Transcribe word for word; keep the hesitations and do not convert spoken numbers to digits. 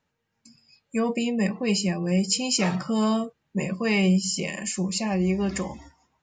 油柄美喙藓为青藓科美喙藓属下的一个种。